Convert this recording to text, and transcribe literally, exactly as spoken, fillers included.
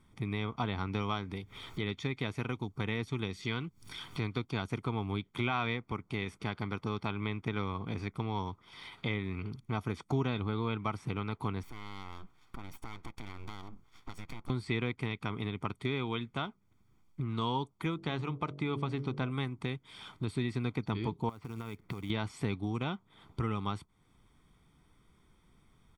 tiene Alejandro Balde. Y el hecho de que ya se recupere de su lesión, siento que va a ser como muy clave porque es que va a cambiar totalmente lo, ese como el, la frescura del juego del Barcelona con esta, con esta que le han dado. Así que considero que en el, cam- en el partido de vuelta no creo que va a ser un partido fácil totalmente. No estoy diciendo que Sí. tampoco va a ser una victoria segura, pero lo más